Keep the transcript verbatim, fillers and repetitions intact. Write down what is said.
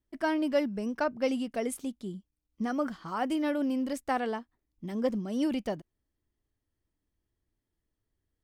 ರಾಜಕಾರ್ಣಿಗಳ್ ಬೆಂಕಾಪ್‌ಗಳಿಗಿ ಕಳಸ್ಲಿಕ್ಕಿ ನಮಗ್ ಹಾದಿನಡು ನಿಂದ್ರಸ್ತಾರಲಾ ನಂಗದ್ ಮೈಯುರಿತದ.